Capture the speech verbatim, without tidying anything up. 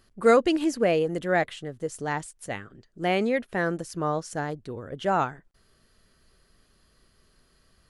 Groping his way in the direction of this last sound, Lanyard found the small side door ajar.